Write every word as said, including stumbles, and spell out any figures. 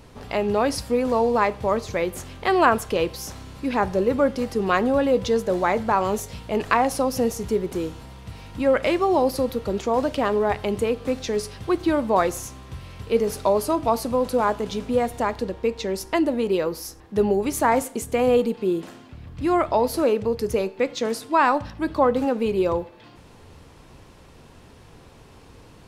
and noise-free low-light portraits and landscapes. You have the liberty to manually adjust the white balance and I S O sensitivity. You're able also to control the camera and take pictures with your voice. It is also possible to add a G P S tag to the pictures and the videos. The movie size is ten eighty p. You are also able to take pictures while recording a video.